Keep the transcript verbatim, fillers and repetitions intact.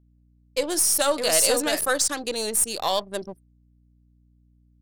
It was so good. It was, so it was my good. first time getting to see all of them perform.